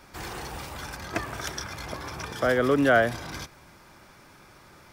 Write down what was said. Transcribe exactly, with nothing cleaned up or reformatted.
ไปกันรุ่นใหญ่